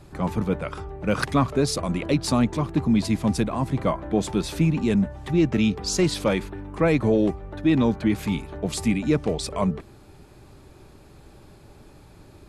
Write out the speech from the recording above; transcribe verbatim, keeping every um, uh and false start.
Kan verwittig. Rig klagtes aan die Uitsaai Klagtekommissie van Suid-Afrika, posbus vier een twee drie ses vyf, Craig Hall twee nul twee vier of stuur 'n e-pos aan